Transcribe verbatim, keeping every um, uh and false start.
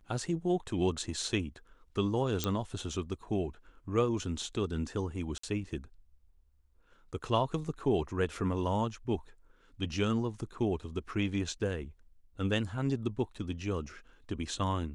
As he walked towards his seat, the lawyers and officers of the court rose and stood until he was seated. The clerk of the court read from a large book the journal of the court of the previous day, and then handed the book to the judge to be signed.